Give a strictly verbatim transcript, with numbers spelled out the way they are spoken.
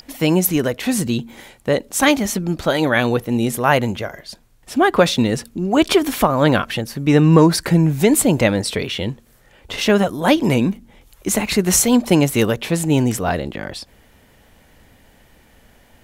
The thing is the electricity that scientists have been playing around with in these Leyden jars. So my question is, which of the following options would be the most convincing demonstration to show that lightning is actually the same thing as the electricity in these Leyden jars?